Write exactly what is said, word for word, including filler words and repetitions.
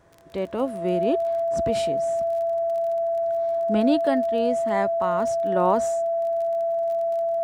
state of varied species. Many countries have passed laws